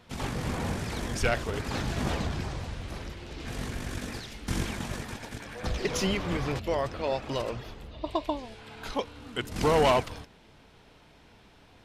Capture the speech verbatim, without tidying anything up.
Exactly. It's euphemism for our co-op love. It's bro up.